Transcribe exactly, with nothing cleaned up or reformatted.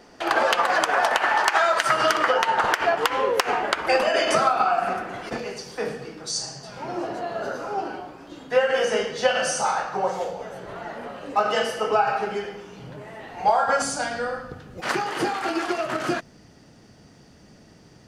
Absolutely. At any time, it's fifty percent. There is a genocide going on against the black community. Margaret Sanger, don't tell me you're going to protect